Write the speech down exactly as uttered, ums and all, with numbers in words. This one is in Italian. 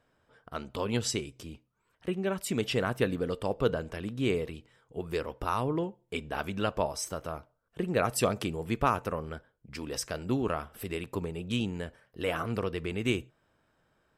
Antonio Secchi. Ringrazio i mecenati a livello top Dante Alighieri, ovvero Paolo e David l'Apostata. Ringrazio anche i nuovi patron, Giulia Scandura, Federico Meneghin, Leandro De Benedetti.